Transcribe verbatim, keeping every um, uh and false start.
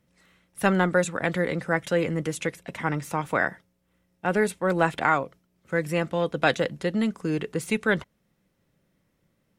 Some numbers were entered incorrectly in the district's accounting software. Others were left out. For example, the budget didn't include the superintendent.